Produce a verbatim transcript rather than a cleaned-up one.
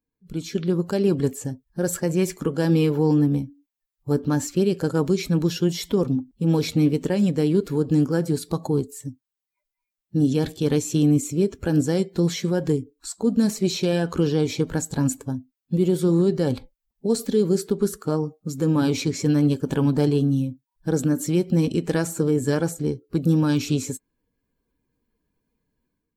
причудливо колеблется, расходясь кругами и волнами. В атмосфере, как обычно, бушует шторм, и мощные ветра не дают водной глади успокоиться. Неяркий рассеянный свет пронзает толщу воды, скудно освещая окружающее пространство. Бирюзовую даль, острые выступы скал, вздымающихся на некотором удалении, разноцветные и трассовые заросли, поднимающиеся